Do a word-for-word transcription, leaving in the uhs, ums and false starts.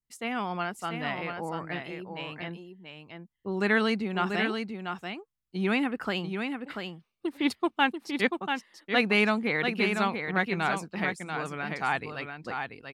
stay home on a Sunday on a or Sunday an evening or an and evening and literally do nothing. Literally do nothing. You don't even have to clean. You don't even have to clean. If you don't want to, you don't want to. Like they don't care. Like the kids they don't, don't care. Recognize that the house is a little bit untidy. Like untidy. Like